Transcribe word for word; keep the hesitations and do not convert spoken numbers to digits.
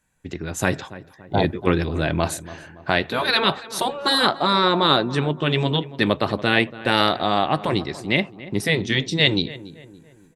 見てくださいというところでございます。はい。というわけで、まあ、そんな、あまあ、地元に戻ってまた働いたあ後にですね、にせんじゅういちねんに、